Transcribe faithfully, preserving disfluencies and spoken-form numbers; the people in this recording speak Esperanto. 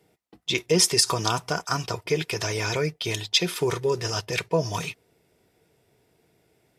Ĝi estis konata antaŭ kelke da jaroj kiel ĉefurbo de la terpomoj.